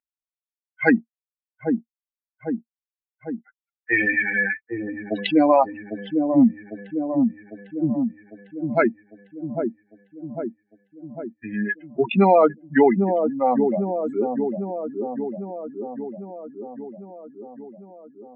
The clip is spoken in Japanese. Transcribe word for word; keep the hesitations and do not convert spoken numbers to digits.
はい。はい。はい。はい。えー、えー、沖縄、沖縄、沖縄、沖縄、はい。はい。はい。はい。えー、沖縄料理ってどんな料理ですか？